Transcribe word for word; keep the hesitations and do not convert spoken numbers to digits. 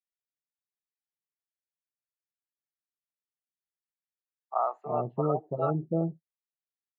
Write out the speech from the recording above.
عاصمة عاصمة فرنسا. فرنسا.